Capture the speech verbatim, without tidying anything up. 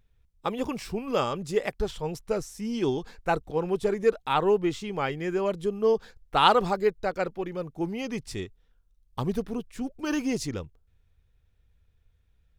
আমি যখন শুনলাম যে একটা সংস্থার সিইও তার কর্মচারীদের আরও বেশি মাইনে দেওয়ার জন্য তার ভাগের টাকার পরিমাণ কমিয়ে দিচ্ছে, আমি তো পুরো চুপ মেরে গিয়েছিলাম!